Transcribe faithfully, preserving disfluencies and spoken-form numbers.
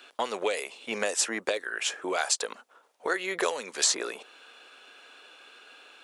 On the way, he met three beggars who asked him, "Where are you going, Vasily?"